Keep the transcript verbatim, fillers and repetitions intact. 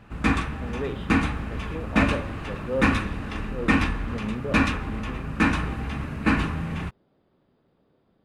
in which the king ordered the girl to be killed in the middle of the evening.